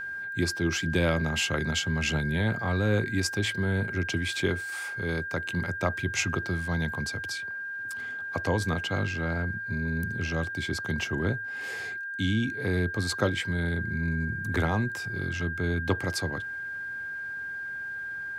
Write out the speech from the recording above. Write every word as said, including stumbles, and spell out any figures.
Jest to już idea nasza i nasze marzenie, ale jesteśmy rzeczywiście w takim etapie przygotowywania koncepcji. A to oznacza, że żarty się skończyły i pozyskaliśmy grant, żeby dopracować.